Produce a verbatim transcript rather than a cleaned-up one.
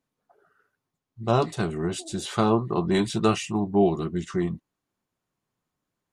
Mount Everest is found on the international border between